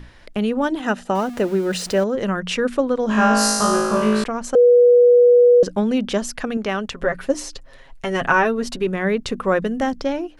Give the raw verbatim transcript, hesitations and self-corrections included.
Anyone have thought that we were still in our cheerful little house on the Königstrasse? I was only just coming down to breakfast, and that I was to be married to Gräuben that day?